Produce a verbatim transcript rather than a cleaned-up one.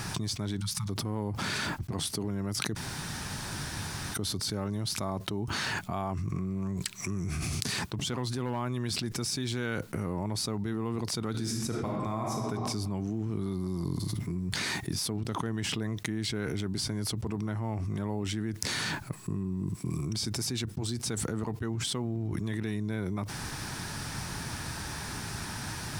snaží dostat do toho prostoru německé sociálního státu a mm, to přerozdělování, myslíte si, že ono se objevilo v roce dva tisíce patnáct a teď znovu jsou takové myšlenky, že, že by se něco podobného mělo oživit. Myslíte si, že pozice v Evropě už jsou někde jinde na